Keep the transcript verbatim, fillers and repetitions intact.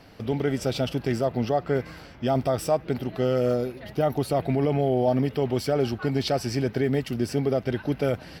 Dumbrăvița și-am știut exact cum joacă, i-am taxat pentru că știam că o să acumulăm o anumită oboseală jucând în șase zile trei meciuri de sâmbătă trecută.